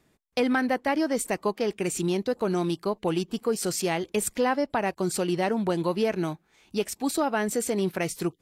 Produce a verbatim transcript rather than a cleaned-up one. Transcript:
El mandatario destacó que el crecimiento económico, político y social es clave para consolidar un buen gobierno, y expuso avances en infraestructura